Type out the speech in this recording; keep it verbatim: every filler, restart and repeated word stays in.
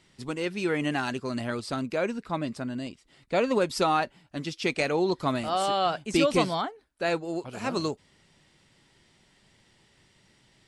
Whenever you're in an article in the Herald Sun, go to the comments underneath. Go to the website and just check out all the comments. Uh, is yours online? They will have know. a look.